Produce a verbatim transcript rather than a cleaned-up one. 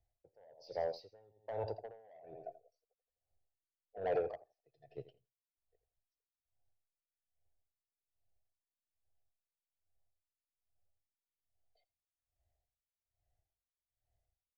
とは違う自然いっぱいのところを歩いたんですけど、思い出深く素敵な経験。